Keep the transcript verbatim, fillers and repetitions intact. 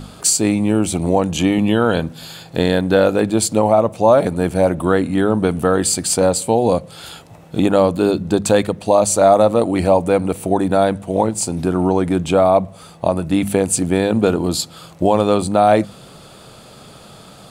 seniors and one junior, and and uh, they just know how to play, and they've had a great year and been very successful. Uh, you know, to, to take a plus out of it, we held them to forty-nine points and did a really good job on the defensive end, but it was one of those nights